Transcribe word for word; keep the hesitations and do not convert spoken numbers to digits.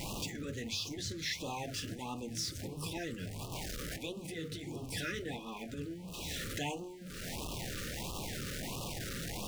die über den Schlüsselstaat namens Ukraine. Wenn wir die Ukraine haben, dann